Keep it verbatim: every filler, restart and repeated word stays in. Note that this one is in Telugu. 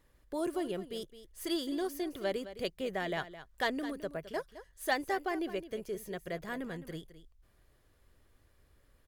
పూర్వ ఎంపీ శ్రీ ఇన్నోసెంట్ వరీద్ ఠెక్కెథాలా కన్నుమూత పట్ల సంతాపాన్ని వ్యక్తం చేసిన ప్రధాన మంత్రి